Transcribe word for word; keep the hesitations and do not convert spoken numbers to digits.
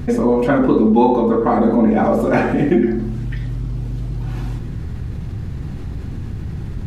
So I'm trying to put the bulk of the product on the outside.